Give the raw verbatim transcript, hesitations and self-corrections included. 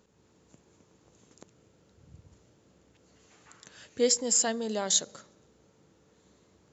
песня сами ляшек